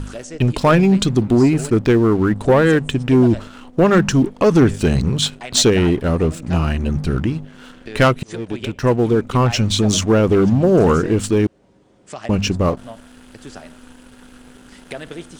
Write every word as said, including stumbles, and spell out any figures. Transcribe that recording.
inclining to the belief that they were required to do one or two other things, say out of nine and thirty, calculated to trouble their consciences rather more if they much about.